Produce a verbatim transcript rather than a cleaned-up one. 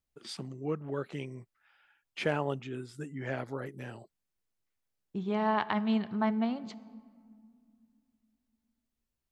some woodworking challenges that you have right now? Yeah, I mean, my main